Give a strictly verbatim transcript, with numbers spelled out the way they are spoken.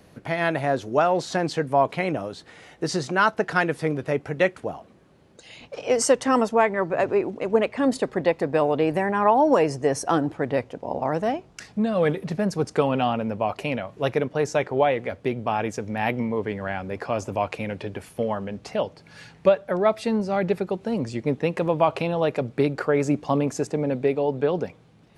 Japan has well-censored volcanoes. This is not the kind of thing that they predict well. So, Thomas Wagner, when it comes to predictability, they're not always this unpredictable, are they? No, and it depends what's going on in the volcano. Like in a place like Hawaii, you've got big bodies of magma moving around. They cause the volcano to deform and tilt. But eruptions are difficult things. You can think of a volcano like a big, crazy plumbing system in a big old building.